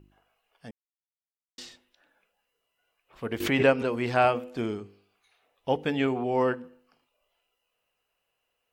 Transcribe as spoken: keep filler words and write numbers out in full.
and for the freedom that we have to open your word